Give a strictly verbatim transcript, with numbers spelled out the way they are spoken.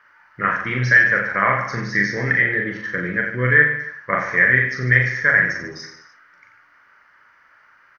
Nachdem sein Vertrag zum Saisonende nicht verlängert wurde, war Ferre zunächst vereinslos.